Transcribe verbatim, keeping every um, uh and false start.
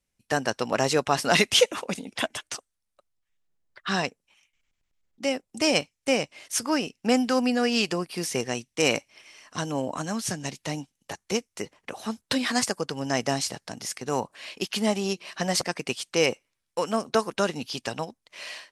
行ったんだと思う。ラジオパーソナリティの方に行ったんだと。はい。で、で、で、すごい面倒見のいい同級生がいて、あの、アナウンサーになりたいんだってって、本当に話したこともない男子だったんですけど、いきなり話しかけてきて、お、な、だ、誰に聞いたの